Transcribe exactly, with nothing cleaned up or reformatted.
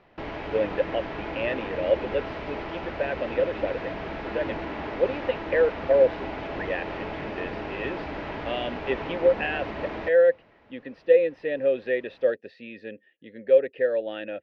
going to up the ante at all, but let's let's keep it back on the other side of things for a second. What do you think Erik Karlsson's reaction to this is? Um, if he were asked, Erik, you can stay in San Jose to start the season, you can go to Carolina,